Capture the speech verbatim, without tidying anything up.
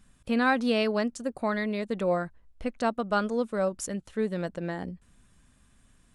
Thénardier went to the corner near the door, picked up a bundle of ropes and threw them at the men.